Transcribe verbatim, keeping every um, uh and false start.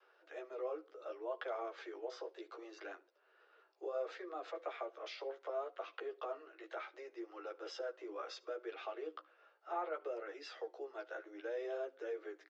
إيميرالد الواقعة في وسط كوينزلاند، وفيما فتحت الشرطة تحقيقا لتحديد ملابسات وأسباب الحريق، أعرب رئيس حكومة الولاية ديفيد